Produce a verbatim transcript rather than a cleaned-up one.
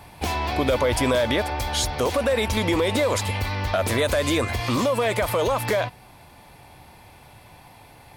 Куда пойти на обед? Что подарить любимой девушке? Ответ один. Новая кафе-лавка